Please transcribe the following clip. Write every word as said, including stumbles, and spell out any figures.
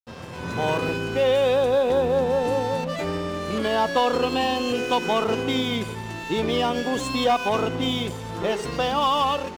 ¿Por qué me atormento por ti y mi angustia por ti es peor